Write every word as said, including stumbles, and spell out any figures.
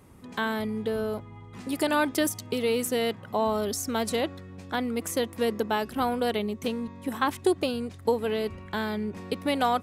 and uh, you cannot just erase it or smudge it and mix it with the background or anything. You have to paint over it, and it may not